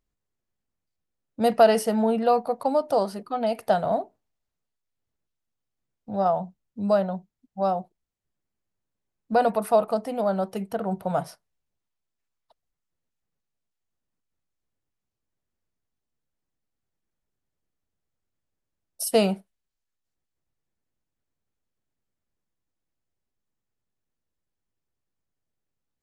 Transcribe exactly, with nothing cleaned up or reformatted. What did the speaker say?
Me parece muy loco cómo todo se conecta, ¿no? Wow. Bueno, wow. Bueno, por favor, continúa, no te interrumpo más. Sí,